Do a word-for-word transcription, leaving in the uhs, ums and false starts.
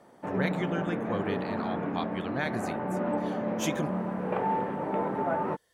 regularly quoted in all the popular magazines. She com-